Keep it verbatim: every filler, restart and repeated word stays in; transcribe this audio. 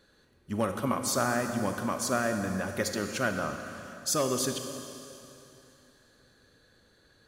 You want to come outside, you want to come outside, and then I guess they're trying to sell the situation.